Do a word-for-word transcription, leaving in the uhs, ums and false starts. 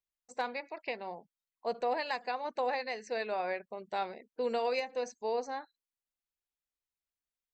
también, ¿por qué no? O todos en la cama o todos en el suelo. A ver, contame. ¿Tu novia, tu esposa?